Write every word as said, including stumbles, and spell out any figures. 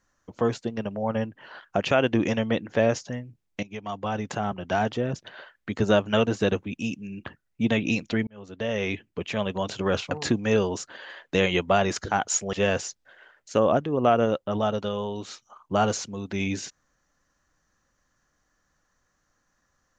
first thing in the morning. I try to do intermittent fasting and give my body time to digest because I've noticed that if we eating, you know, you're eating three meals a day, but you're only going to the restaurant two meals there and your body's constantly digest. So I do a lot of a lot of those, a lot of smoothies.